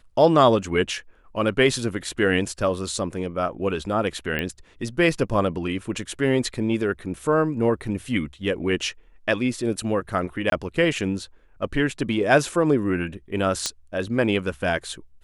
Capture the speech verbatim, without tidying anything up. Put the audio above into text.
All knowledge which, on a basis of experience, tells us something about what is not experienced, is based upon a belief which experience can neither confirm nor confute, yet which, at least in its more concrete applications, appears to be as firmly rooted in us as many of the facts